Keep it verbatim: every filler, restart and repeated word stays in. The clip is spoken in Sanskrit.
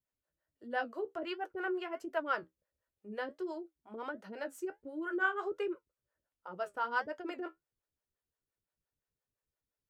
लघु परिवर्तनं याचितवान्, न तु मम धनस्य पूर्णाहुतिम्। अवसादकमिदम्।